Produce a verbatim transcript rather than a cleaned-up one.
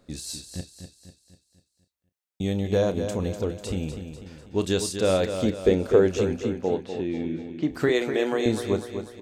You and your dad in twenty thirteen. We'll just uh, keep encouraging people to keep creating memories with